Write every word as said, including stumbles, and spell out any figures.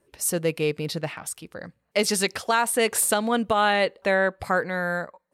So they gave me to the housekeeper. It's just a classic. Someone bought their partner